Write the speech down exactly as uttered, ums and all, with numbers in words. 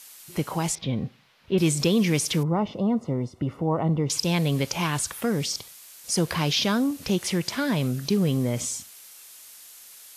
the question. It is dangerous to rush answers before understanding the task first, so Kaisheng takes her time doing this.